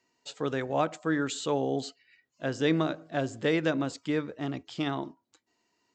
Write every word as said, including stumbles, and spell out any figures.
for they watch for your souls, as they mu- as they that must give an account.